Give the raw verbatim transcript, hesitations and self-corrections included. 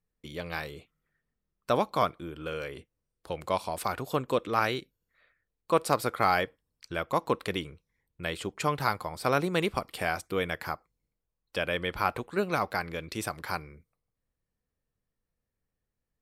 ยังไงแต่ว่าก่อนอื่นเลยผมก็ขอฝากทุกคนกดไลค์กด Subscribe แล้วก็กดกระดิ่งในทุกช่องทางของ Salary Money Podcast ด้วยนะครับจะได้ไม่พลาดทุกเรื่องราวการเงินที่สำคัญ